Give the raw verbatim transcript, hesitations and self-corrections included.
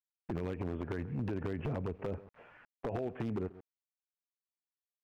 you know, Lincoln was a great, did a great job with the the whole team, but